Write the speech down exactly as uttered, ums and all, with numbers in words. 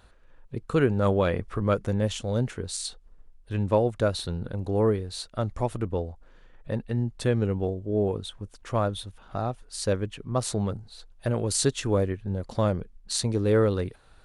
It could in no way promote the national interests. It involved us in inglorious, unprofitable, and interminable wars with tribes of half-savage Mussulmans, and it was situated in a climate singularly